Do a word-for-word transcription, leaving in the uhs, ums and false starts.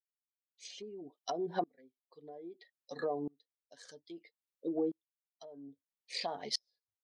Lliw yng Nghymru gwneud rownd ychydig wy yn llaes.